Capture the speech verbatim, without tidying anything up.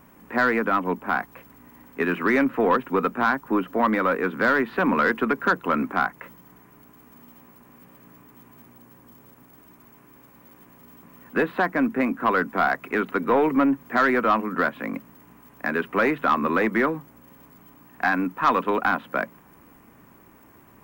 periodontal pack. It is reinforced with a pack whose formula is very similar to the Kirkland pack. This second pink-colored pack is the Goldman periodontal dressing and is placed on the labial and palatal aspect.